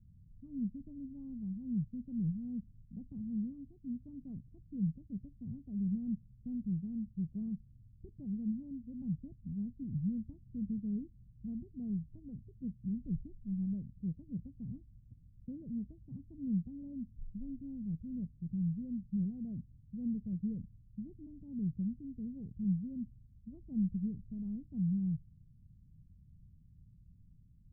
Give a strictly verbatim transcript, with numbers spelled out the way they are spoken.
hai nghìn không trăm lẻ ba và hai nghìn không trăm mười hai đã tạo hành lang pháp lý quan trọng phát triển các hợp tác xã tại Việt Nam trong thời gian vừa qua, tiếp cận gần hơn với bản chất, giá trị, nguyên tắc trên thế giới và bước đầu tác động tích cực đến tổ chức và hoạt động của các hợp tác xã. Số lượng hợp tác xã không ngừng tăng lên, doanh thu và thu nhập của thành viên, người lao động dần được cải thiện, giúp nâng cao đời sống kinh tế hộ thành viên, góp phần thực hiện xóa đói giảm nghèo.